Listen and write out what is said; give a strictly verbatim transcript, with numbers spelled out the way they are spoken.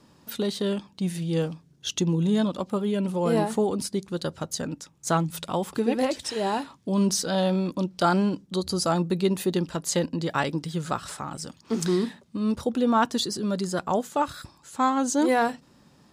Fläche, die wir stimulieren und operieren wollen, ja. vor uns liegt, wird der Patient sanft aufgeweckt. Geweckt, ja. und, ähm, und dann sozusagen beginnt für den Patienten die eigentliche Wachphase. Mhm. Problematisch ist immer diese Aufwachphase. Ja.